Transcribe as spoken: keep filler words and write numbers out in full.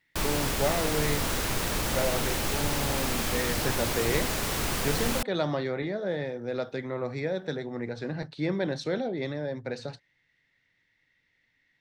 Con Huawei, trabajé con eh, Z T E. Yo siento que la mayoría de, de la tecnología de telecomunicaciones aquí en Venezuela viene de empresas